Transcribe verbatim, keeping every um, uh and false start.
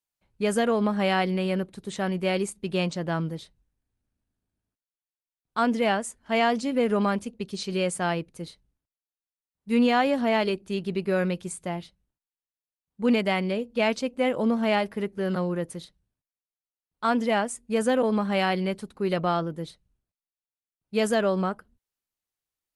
Yazar olma hayaline yanıp tutuşan idealist bir genç adamdır. Andreas, hayalci ve romantik bir kişiliğe sahiptir. Dünyayı hayal ettiği gibi görmek ister. Bu nedenle gerçekler onu hayal kırıklığına uğratır. Andreas, yazar olma hayaline tutkuyla bağlıdır. Yazar olmak,